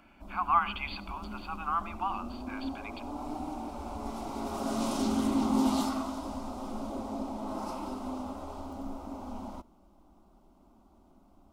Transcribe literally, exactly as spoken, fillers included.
How large do you suppose the Southern Army was, asked Bennington.